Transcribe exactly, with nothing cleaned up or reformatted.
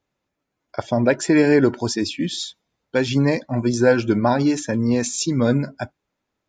Afin d'accélérer le processus, Paginet envisage de marier sa nièce Simone à